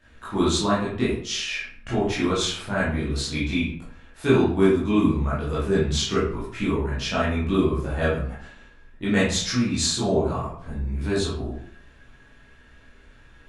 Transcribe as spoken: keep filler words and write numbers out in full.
'Twas like a ditch, tortuous, fabulously deep, filled with gloom under the thin strip of pure and shining blue of the heaven. Immense trees soared up, invisible.